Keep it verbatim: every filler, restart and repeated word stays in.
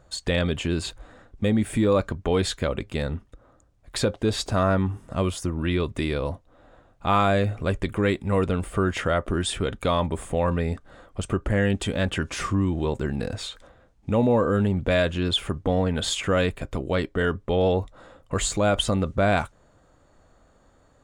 damages made me feel like a Boy Scout again. Except this time, I was the real deal. I, like the great northern fur trappers who had gone before me, was preparing to enter true wilderness. No more earning badges for bowling a strike at the White Bear Bowl or slaps on the back.